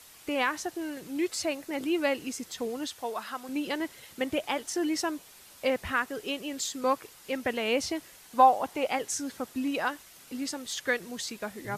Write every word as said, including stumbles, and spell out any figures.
det er sådan nytænkende alligevel i sit tonesprog og harmonierne, men det er altid ligesom øh, pakket ind i en smuk emballage, hvor det altid forbliver ligesom skøn musik at høre